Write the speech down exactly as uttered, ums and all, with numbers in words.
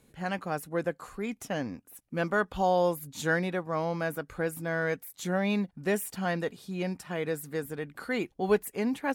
Pentecost were the Cretans. Remember Paul's journey to Rome as a prisoner? It's during this time that he and Titus visited Crete. Well, what's interesting